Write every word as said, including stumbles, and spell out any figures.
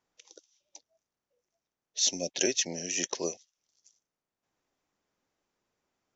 смотреть мюзиклы